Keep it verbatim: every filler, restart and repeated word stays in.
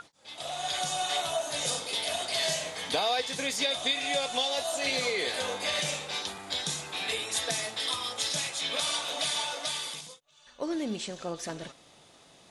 Давайте, друзья, вперед, молодцы! Олена Міщенко, Олександр